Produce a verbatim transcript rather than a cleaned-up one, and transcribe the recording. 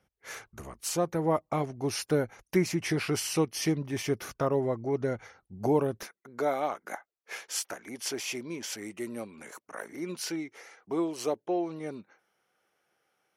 двадцатого августа тысяча шестьсот семьдесят второго года город Гаага, столица семи соединенных провинций, был заполнен